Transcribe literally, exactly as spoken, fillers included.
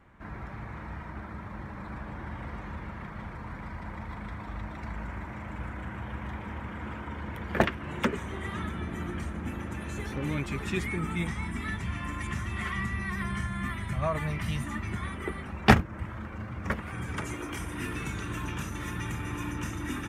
Салончик чистенький, гарненький.